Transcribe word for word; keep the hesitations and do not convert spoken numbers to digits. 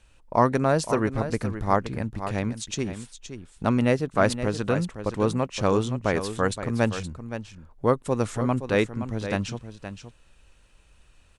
organized the Republican Party and became its chief, nominated vice president but was not chosen by its first convention, worked for the Fremont-Dayton presidential